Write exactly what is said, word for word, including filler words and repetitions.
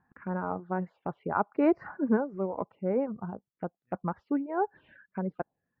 Keiner weiß, was hier abgeht, ne? So, okay, was was was machst du hier? Kann ich was